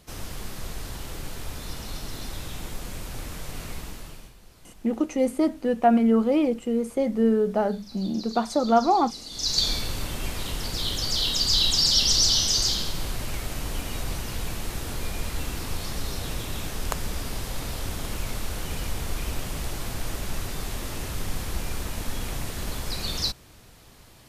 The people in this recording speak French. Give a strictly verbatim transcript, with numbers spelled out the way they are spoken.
Du coup, tu essaies de t'améliorer et tu essaies de, de, de partir de l'avant.